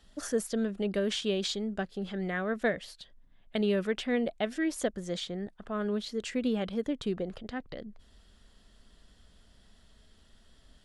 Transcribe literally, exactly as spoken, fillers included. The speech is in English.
system of negotiation Buckingham now reversed, and he overturned every supposition upon which the treaty had hitherto been conducted.